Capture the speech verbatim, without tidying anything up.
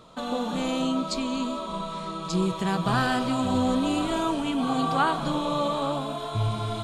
Corrente de trabalho, união e muito ardor.